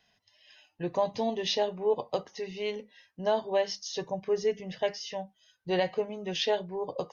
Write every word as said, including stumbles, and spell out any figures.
Le canton de Cherbourg-Octeville-Nord-Ouest se composait d'une fraction de la commune de Cherbourg-Octeville.